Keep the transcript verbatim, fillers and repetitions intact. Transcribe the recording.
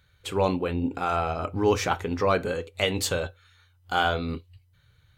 on when uh, Rorschach and Dreiberg enter um,